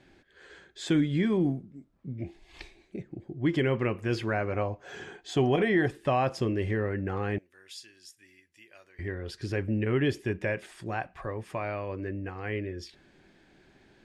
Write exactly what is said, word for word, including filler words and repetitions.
So you, we can open up this rabbit hole. So what are your thoughts on the Hero nine versus the, the other Heroes? Because I've noticed that that flat profile on the nine is